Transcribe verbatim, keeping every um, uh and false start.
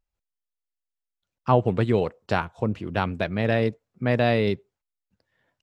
เอาผลประโยชน์จากคนผิวดำแต่ไม่ได้ไม่ได้